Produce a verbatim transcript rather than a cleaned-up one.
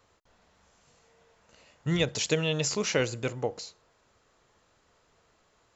нет ты что меня не слушаешь sberbox